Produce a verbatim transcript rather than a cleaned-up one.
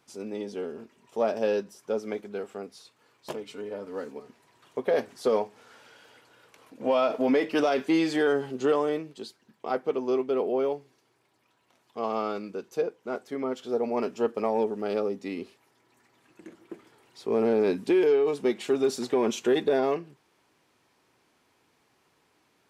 and these are flatheads. Doesn't make a difference. Just make sure you have the right one. Okay, so what will make your life easier drilling, just I put a little bit of oil on the tip, not too much because I don't want it dripping all over my L E D. So what I'm going to do is make sure this is going straight down.